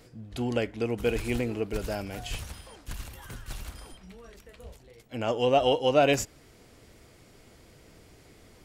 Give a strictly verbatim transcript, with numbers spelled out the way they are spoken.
do like a little bit of healing, a little bit of damage. And all that, all, all that is